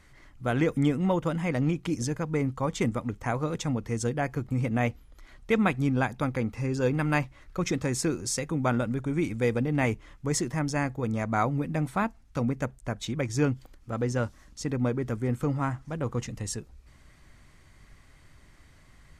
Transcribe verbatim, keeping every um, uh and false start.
Và liệu những mâu thuẫn hay là nghi kỵ giữa các bên có triển vọng được tháo gỡ trong một thế giới đa cực như hiện nay? Tiếp mạch nhìn lại toàn cảnh thế giới năm nay, Câu chuyện thời sự sẽ cùng bàn luận với quý vị về vấn đề này với sự tham gia của nhà báo Nguyễn Đăng Phát, tổng biên tập tạp chí Bạch Dương. Và bây giờ, xin được mời biên tập viên Phương Hoa bắt đầu câu chuyện thời sự.